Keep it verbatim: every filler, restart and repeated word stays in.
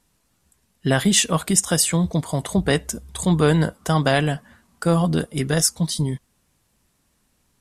La riche orchestration comprend trompettes, trombones, timbales, cordes et basses continues.